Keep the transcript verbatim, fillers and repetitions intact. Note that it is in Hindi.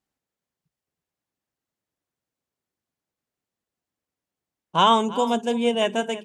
हाँ, उनको मतलब ये रहता था कि